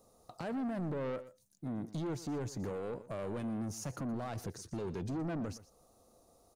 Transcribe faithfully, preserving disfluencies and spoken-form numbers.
I remember mm, years, years ago, uh, when Second Life exploded. Do you remember?